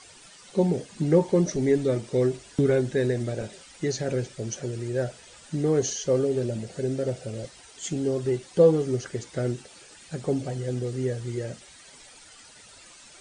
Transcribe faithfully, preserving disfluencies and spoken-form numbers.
¿Cómo? No consumiendo alcohol durante el embarazo. Y esa responsabilidad no es solo de la mujer embarazada, sino de todos los que están acompañando día a día